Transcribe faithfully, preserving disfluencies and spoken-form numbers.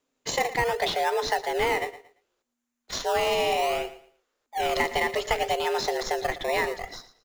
cercano que llegamos a tener fue eh, la terapista que teníamos en el centro de estudiantes.